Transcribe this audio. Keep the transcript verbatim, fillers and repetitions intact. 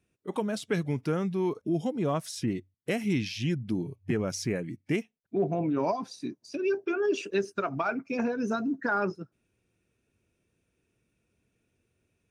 Eu começo perguntando, o home office é regido pela C L T? O home office seria apenas esse trabalho que é realizado em casa.